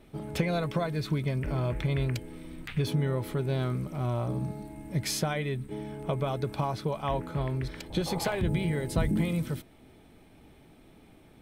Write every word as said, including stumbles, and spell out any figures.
Taking a lot of pride this weekend uh, painting this mural for them. Um, excited about the possible outcomes. Just excited to be here. It's like painting for